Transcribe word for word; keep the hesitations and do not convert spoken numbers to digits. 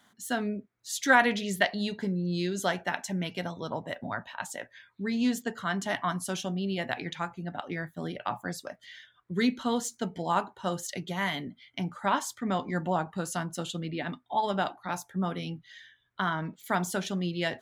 some strategies that you can use like that to make it a little bit more passive. Reuse the content on social media that you're talking about your affiliate offers with. Repost the blog post again and cross promote your blog post on social media. I'm all about cross promoting um, from social media